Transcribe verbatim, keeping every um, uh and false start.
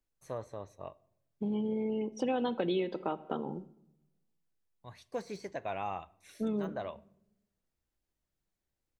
そうそうそう。えー、それはなんか理由とかあったの？まあ引っ越ししてたから、うん。なんだろう。